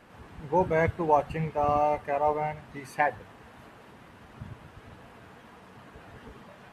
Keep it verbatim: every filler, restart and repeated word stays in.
Go back to watching the caravan, he said.